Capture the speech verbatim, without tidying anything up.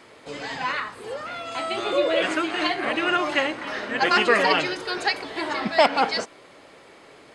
I think because you wanted to see okay. You're doing okay. You're I thought you said you was going to take a picture, but you just...